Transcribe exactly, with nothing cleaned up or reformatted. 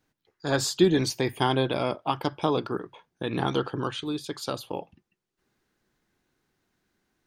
As students they founded a "a cappella" group, and now they're commercially successful.